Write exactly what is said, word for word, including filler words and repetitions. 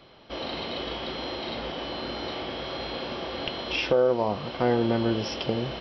Sherlock, I remember this game.